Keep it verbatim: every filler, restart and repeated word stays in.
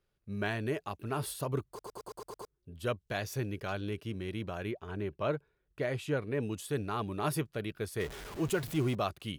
میں نے اپنا صبر کھو کھو جب پیسے نکالنے کی میری باری آنے پر کیشیئر نے مجھ سے نامناسب طریقے سے اچٹتی ہوئی بات کی۔